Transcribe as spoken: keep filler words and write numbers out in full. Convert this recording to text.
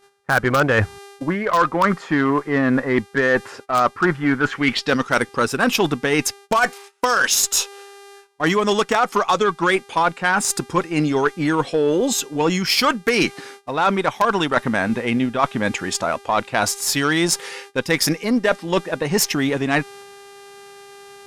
Happy Monday. We are going to, in a bit, uh, preview this week's Democratic presidential debates. But first, are you on the lookout for other great podcasts to put in your ear holes? Well, you should be. Allow me to heartily recommend a new documentary-style podcast series that takes an in-depth look at the history of the United States.